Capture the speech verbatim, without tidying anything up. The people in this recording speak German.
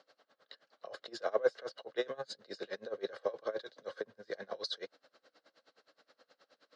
Auf diese Arbeitsplatzprobleme sind diese Länder weder vorbereitet, noch finden sie einen Ausweg.